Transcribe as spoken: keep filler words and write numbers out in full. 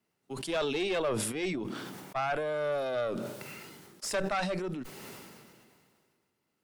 Porque a lei ela veio para setar a regra do